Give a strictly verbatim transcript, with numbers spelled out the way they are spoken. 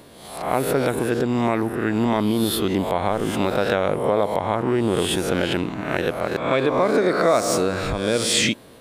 Altfel, dacă vedem numai lucruri, numai minusul din paharul, jumătatea goală a paharului, nu reușim să mergem mai departe. Mai departe de casă a mers și